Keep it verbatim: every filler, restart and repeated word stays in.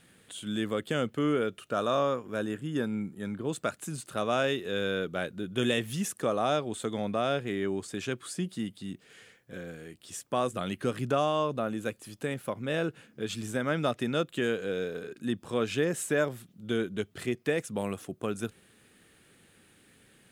Tu l'évoquais un peu euh, tout à l'heure, Valérie, il y, y a une grosse partie du travail euh, ben, de, de la vie scolaire au secondaire et au cégep aussi qui, qui, euh, qui se passe dans les corridors, dans les activités informelles. Euh, je lisais même dans tes notes que euh, les projets servent de, de prétexte. Bon, là, il ne faut pas le dire